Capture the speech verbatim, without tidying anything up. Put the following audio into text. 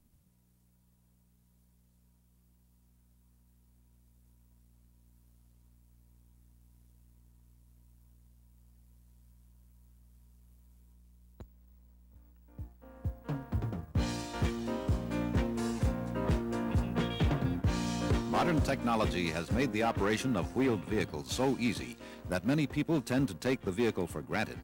Modern technology has made the operation of wheeled vehicles so easy that many people tend to take the vehicle for granted.